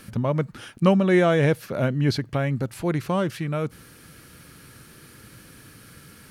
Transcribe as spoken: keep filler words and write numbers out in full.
At the moment, normally I have uh, music playing, but forty-five, you know,